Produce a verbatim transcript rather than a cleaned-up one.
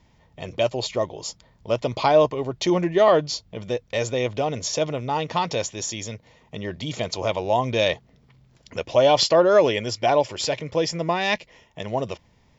And Bethel struggles. Let them pile up over two hundred yards, as they have done in seven of nine contests this season, and your defense will have a long day. The playoffs start early in this battle for second place in the M I A C, and one of the